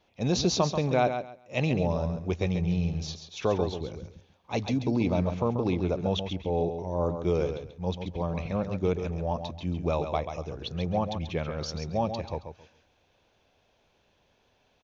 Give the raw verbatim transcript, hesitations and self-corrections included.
And this is something that anyone with any means struggles with. I do believe, I'm a firm believer that most people are good. Most people are inherently good and want to do well by others. And they want to be generous and they want to help